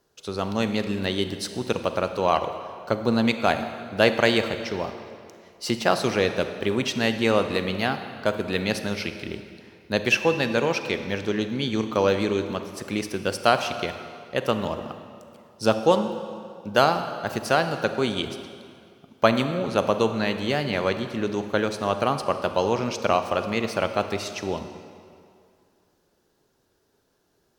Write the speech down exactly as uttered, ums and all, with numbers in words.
что за мной медленно едет скутер по тротуару, как бы намекая: «Дай проехать, чувак». Сейчас уже это привычное дело для меня, как и для местных жителей. На пешеходной дорожке между людьми юрко лавируют мотоциклисты-доставщики, это норма. Закон? Да, официально такой есть. По нему за подобное деяние водителю двухколесного транспорта положен штраф в размере сорок тысяч вон.